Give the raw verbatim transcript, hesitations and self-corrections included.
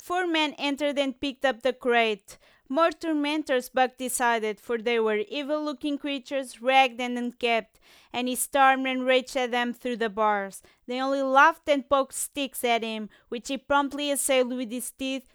Four men entered and picked up the crate. More tormentors, Buck decided, for they were evil-looking creatures, ragged and unkempt, and he stormed and raged at them through the bars. They only laughed and poked sticks at him, which he promptly assailed with his teeth